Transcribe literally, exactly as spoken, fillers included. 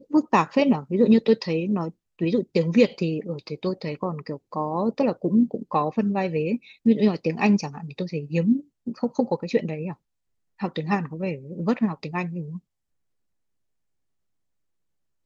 phức tạp phết nhở. Ví dụ như tôi thấy nói ví dụ tiếng Việt thì ở thì tôi thấy còn kiểu có, tức là cũng cũng có phân vai vế. Ví dụ như là tiếng Anh chẳng hạn thì tôi thấy hiếm, không không có cái chuyện đấy à. Học tiếng Hàn có vẻ vất hơn học tiếng Anh đúng không?